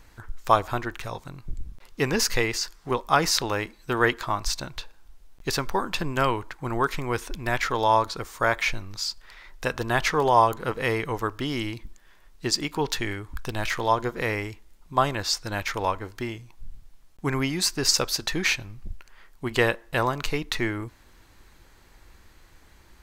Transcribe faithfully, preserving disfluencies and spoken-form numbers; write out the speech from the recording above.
five hundred Kelvin. In this case, we'll isolate the rate constant. It's important to note when working with natural logs of fractions that the natural log of a over b is equal to the natural log of a minus the natural log of b. When we use this substitution, we get ln k two